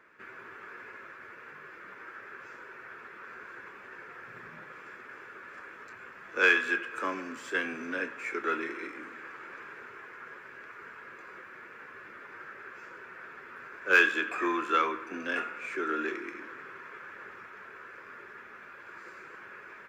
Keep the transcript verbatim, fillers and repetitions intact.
as it comes in naturally. As it goes out naturally.